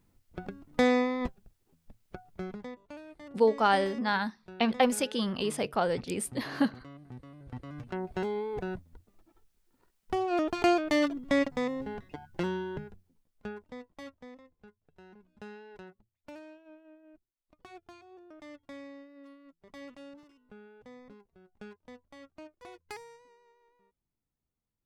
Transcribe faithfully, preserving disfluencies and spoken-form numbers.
vocal na I'm, I'm seeking a psychologist.